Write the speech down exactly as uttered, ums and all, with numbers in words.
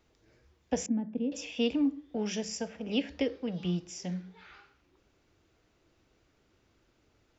посмотреть фильм ужасов лифты убийцы